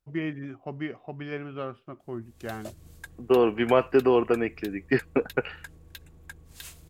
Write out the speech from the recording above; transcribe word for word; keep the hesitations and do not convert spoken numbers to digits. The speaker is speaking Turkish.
hobi, hobi hobilerimiz arasına koyduk yani. Doğru, bir madde de oradan ekledik.